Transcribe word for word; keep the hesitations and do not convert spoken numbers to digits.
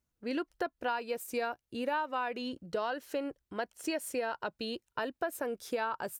विलुप्तप्रायस्य Irrawaddy dolphin मत्स्यस्य अपि अल्पसङ्ख्या अस्ति।